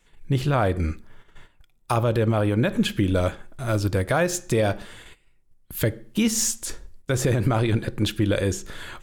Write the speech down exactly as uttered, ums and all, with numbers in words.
nicht leiden. Aber der Marionettenspieler, also der Geist, der vergisst, dass er ein Marionettenspieler ist